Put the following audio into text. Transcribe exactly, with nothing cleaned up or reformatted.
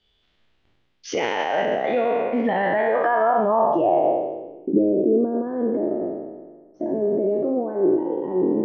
O sea, yo, la verdad, yo cagado, no quiero. De ti, mamá, o sea, me gustaría como al, al